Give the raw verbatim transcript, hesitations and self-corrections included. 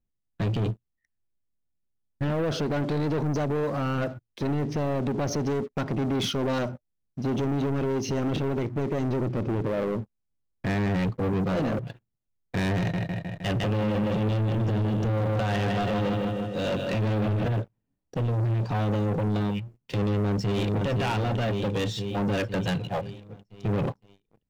নাকি? হ্যাঁ অবশ্যই, কারণ ট্রেনে যখন যাবো আহ ট্রেনের দুপাশে যে প্রাকৃতিক দৃশ্য বা যে জমি জমা রয়েছে আমরা সেগুলো দেখতে দেখতে এনজয় করতে যেতে পারবো। হ্যাঁ খুবই ভালো। হ্যাঁ এরপরে তো প্রায় বারো এগারো ঘন্টা, তাহলে ওখানে খাওয়া দাওয়া করলাম ট্রেনের মাঝে, ওটা আলাদা একটা বেশ মজার একটা জার্নি হবে, কি বলো?